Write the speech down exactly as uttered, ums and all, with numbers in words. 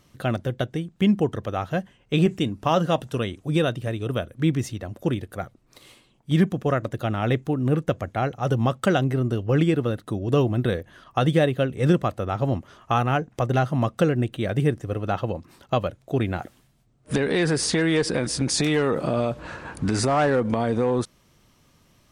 க்கான திட்டத்தை பின்பற்றிருப்பதாக எகிப்தின் பாதுகாப்புத்துறை உயர் அதிகாரி ஒருவர் பிபிசியிடம் கூறியிருக்கிறார். இருப்பு போராட்டத்துக்கான அழைப்பு நிறுத்தப்பட்டால் அது மக்கள் அங்கிருந்து வெளியேறுவதற்கு உதவும் என்று அதிகாரிகள் எதிர்பார்த்ததாகவும், ஆனால் பதிலாக மக்கள் எண்ணிக்கை அதிகரித்து வருவதாகவும் அவர் கூறினார். There is a serious and sincere uh, desire by those